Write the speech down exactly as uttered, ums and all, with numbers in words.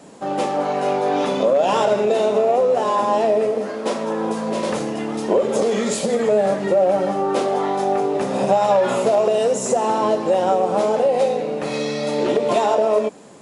I'd never lie, but please remember how I felt inside now, honey.